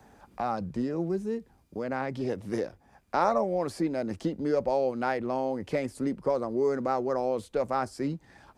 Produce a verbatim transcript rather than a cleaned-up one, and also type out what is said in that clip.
I'll deal with it when I get there. I don't want to see nothing to keep me up all night long and can't sleep because I'm worried about what all the stuff I see.